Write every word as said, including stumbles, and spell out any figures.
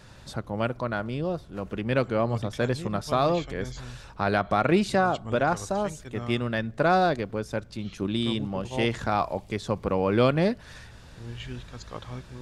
A comer con amigos, lo primero que vamos a hacer es un asado, que es a la parrilla, brasas, que tiene una entrada que puede ser chinchulín, molleja o queso provolone.